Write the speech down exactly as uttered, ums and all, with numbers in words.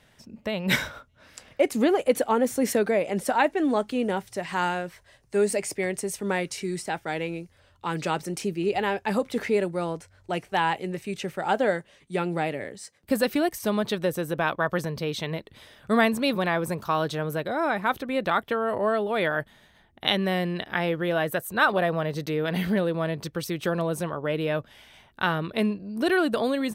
thing. It's really, it's honestly so great. And so I've been lucky enough to have those experiences for my two staff writing um, jobs in T V. And I, I hope to create a world like that in the future for other young writers. Because I feel like so much of this is about representation. It reminds me of when I was in college and I was like, oh, I have to be a doctor or a lawyer. And then I realized that's not what I wanted to do. And I really wanted to pursue journalism or radio. Um, and literally the only reason